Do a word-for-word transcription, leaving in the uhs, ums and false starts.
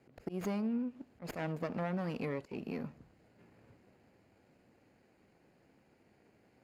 pleasing or sounds that normally irritate you.